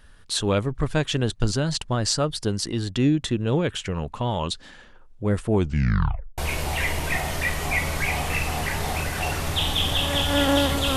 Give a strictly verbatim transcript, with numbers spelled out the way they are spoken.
Soever perfection is possessed by substance is due to no external cause, wherefore the